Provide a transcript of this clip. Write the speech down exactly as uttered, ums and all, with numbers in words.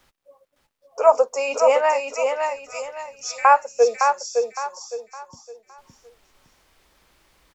Troch de tiid hinne wie ferskate funksjes.